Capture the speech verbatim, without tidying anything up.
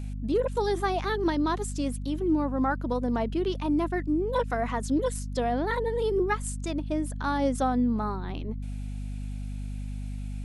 Beautiful as I am, my modesty is even more remarkable than my beauty, and never, never has Mister Lanolin rested his eyes on mine.